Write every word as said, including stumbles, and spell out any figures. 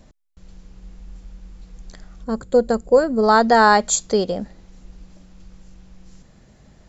а кто такой влада а четыре